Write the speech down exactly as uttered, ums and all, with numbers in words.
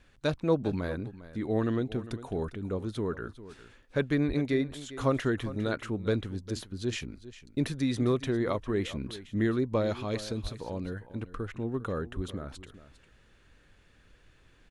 That nobleman, the ornament of the court and of his order, had been engaged, contrary to the natural bent of his disposition, into these military operations merely by a high sense of honour and a personal regard to his master.